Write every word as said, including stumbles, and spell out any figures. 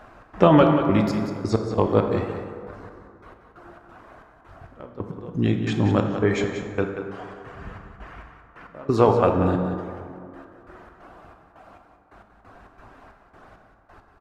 Domek ulicy Zazowej. Prawdopodobnie gdzieś numer sześćdziesiąt siedem. Bardzo ładny.